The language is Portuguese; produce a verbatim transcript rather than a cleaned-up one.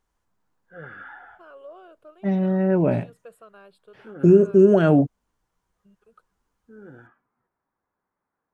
Falou, eu tô lembrando É, ué. os personagens todos. Um, um é o. Nunca.